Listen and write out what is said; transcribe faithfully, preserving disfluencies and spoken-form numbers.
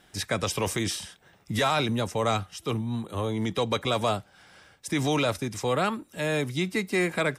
της καταστροφής για άλλη μια φορά στον ημιτό μπακλαβά στη Βούλα αυτή τη φορά, ε, βγήκε και χαρακτηριστικά